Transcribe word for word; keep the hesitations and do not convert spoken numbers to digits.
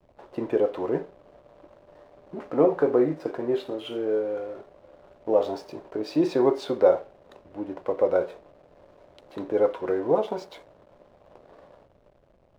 температуры. Ну, пленка боится, конечно же, влажности. То есть если вот сюда будет попадать температура и влажность,